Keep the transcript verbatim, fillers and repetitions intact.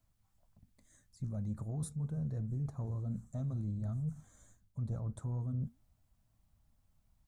Sie war die Großmutter der Bildhauerin Emily Young und der Autorin